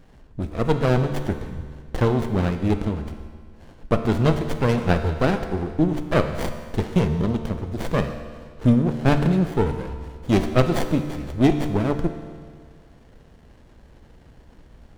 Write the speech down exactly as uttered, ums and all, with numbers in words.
We have a garment stripping, tells why the authority, but does not explain either that or aught else to him on the top of the step, who, happening further, hears other speeches which, while